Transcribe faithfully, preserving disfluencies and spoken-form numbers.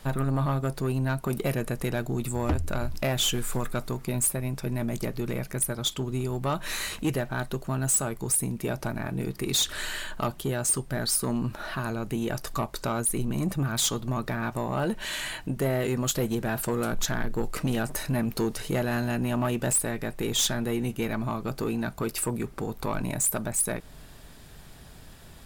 Árulom a hallgatóinknak, hogy eredetileg úgy volt az első forgatókönyv szerint, hogy nem egyedül érkezel a stúdióba. Ide vártuk volna Szajkó Szintia tanárnőt is, aki a Szuperszum háladíjat kapta az imént másodmagával, de ő most egyéb elfoglaltságok miatt nem tud jelen lenni a mai beszélgetésen, de én ígérem a hallgatóinknak, hogy fogjuk pótolni ezt a beszélgetést.